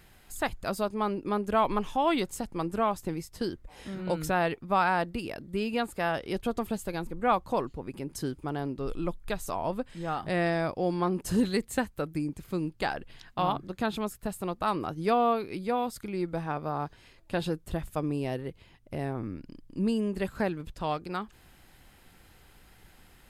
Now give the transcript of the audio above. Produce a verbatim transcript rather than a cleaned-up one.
sätt. Alltså att man, man, drar, man har ju ett sätt man dras till en viss typ. Mm. Och så här, vad är det? Det är ganska, jag tror att de flesta har ganska bra koll på vilken typ man ändå lockas av. Ja. Eh, och man tydligt sett att det inte funkar. Ja, mm. då kanske man ska testa något annat. Jag, jag skulle ju behöva kanske träffa mer eh, mindre självupptagna.